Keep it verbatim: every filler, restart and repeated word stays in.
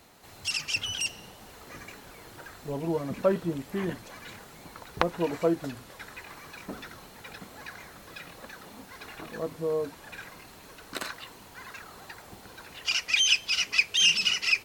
بابور وانا fighting فيه بطل fighting بطل